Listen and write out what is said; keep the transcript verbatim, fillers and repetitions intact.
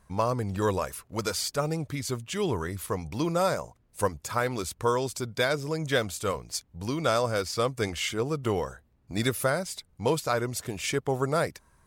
Mom in your life with a stunning piece of jewelry from Blue Nile. From timeless pearls to dazzling gemstones, Blue Nile has something she'll adore. Need it fast? Most items can ship overnight.